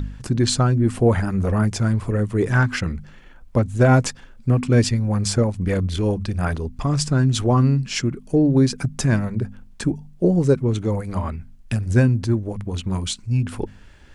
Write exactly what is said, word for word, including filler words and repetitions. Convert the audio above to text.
to decide beforehand the right time for every action, but that, not letting oneself be absorbed in idle pastimes, one should always attend to all that was going on, and then do what was most needful.